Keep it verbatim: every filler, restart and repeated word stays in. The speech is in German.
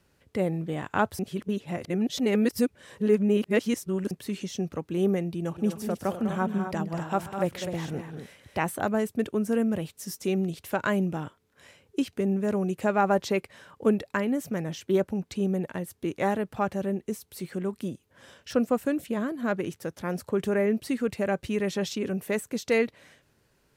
Denn wer absichtlich im Schnemmisse leben psychischen Problemen, die noch nichts verbrochen haben, dauerhaft wegsperren. Das aber ist mit unserem Rechtssystem nicht vereinbar. Ich bin Veronika Wawacek und eines meiner Schwerpunktthemen als B R-Reporterin ist Psychologie. Schon vor fünf Jahren habe ich zur transkulturellen Psychotherapie recherchiert und festgestellt,